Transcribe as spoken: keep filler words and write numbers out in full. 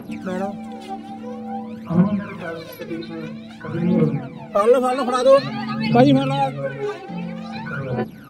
madam फड़ लो फड़ लो फड़ा दो भाजी फड़ लो